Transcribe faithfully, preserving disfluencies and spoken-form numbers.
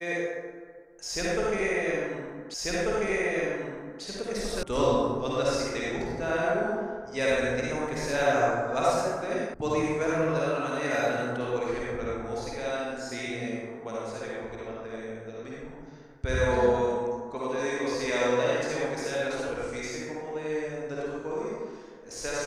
Siento que, siento que, siento que eso es todo. Onda, si te gusta algo y aprendí aunque sea las bases de, podéis verlo de otra manera, tanto por ejemplo en música, en cine, bueno, sería un poquito más de, de lo mismo, pero como te digo, si abordáis aunque sea la superficie como de, de tu hobby, se hace